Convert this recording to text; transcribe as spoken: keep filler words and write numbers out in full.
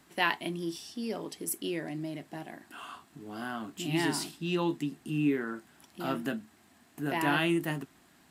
that, and he healed his ear and made it better. Wow, Jesus yeah. healed the ear yeah. of the the Bad. guy that